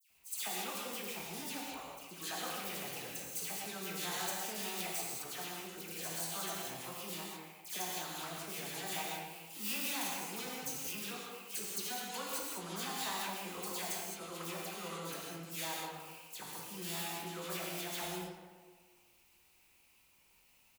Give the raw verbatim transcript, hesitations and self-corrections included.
Salió en su segundo disco, titulado Revelación. Esta ha sido mirada a la escena en la que supuestamente tuvieron las solas en la cocina tras la muerte de Ana y ella asegura en el libro escuchar voces como en una casa que luego se ha escuchado muy al cloro, la ventilación, la cocina y luego la vida salir.